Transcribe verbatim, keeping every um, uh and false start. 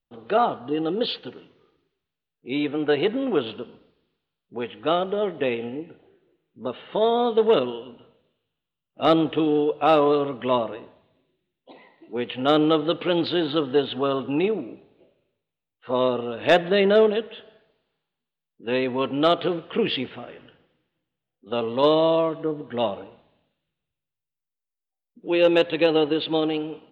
of God in a mystery, even the hidden wisdom which God ordained before the world unto our glory, which none of the princes of this world knew. For had they known it, they would not have crucified the Lord of glory. We are met together this morning